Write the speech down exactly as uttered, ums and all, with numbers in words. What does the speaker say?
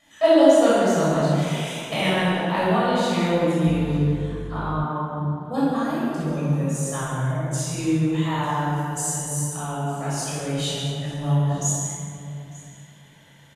I love summer so much, and I wanna share with you, um, what I'm doing this summer to have a sense of restoration and wellness.